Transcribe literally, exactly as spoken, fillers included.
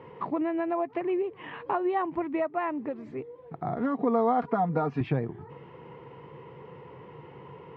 خونه ننوتلی وي او یا هم پر بیابان ګرځي. هغه خو له وخته همداسې شی و.